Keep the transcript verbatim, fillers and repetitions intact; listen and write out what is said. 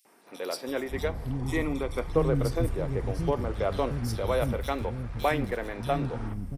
de la señalítica tiene un detector de presencia que conforme el peatón se vaya acercando va incrementando